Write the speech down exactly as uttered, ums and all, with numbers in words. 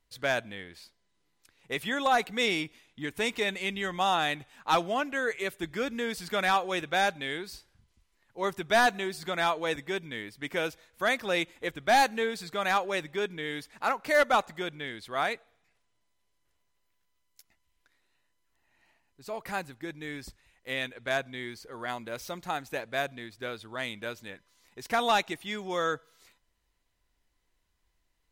It's bad news. If you're like me, you're thinking in your mind, I wonder if the good news is going to outweigh the bad news, or if the bad news is going to outweigh the good news. Because, frankly, if the bad news is going to outweigh the good news, I don't care about the good news, right? There's all kinds of good news and bad news around us. Sometimes that bad news does reign, doesn't it? It's kind of like if you were